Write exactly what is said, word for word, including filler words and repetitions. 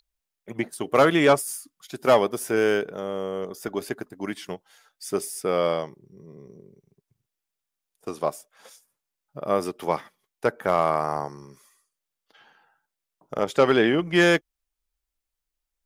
ми се оправили и аз ще трябва да се а, съглася категорично с, а, с вас а, за това. Така. Щабеле Юге,